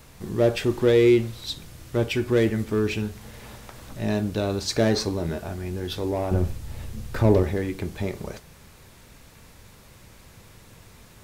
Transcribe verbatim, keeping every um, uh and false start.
retrogrades, retrograde inversion, and uh, the sky's the limit. I mean, there's a lot of color here you can paint with.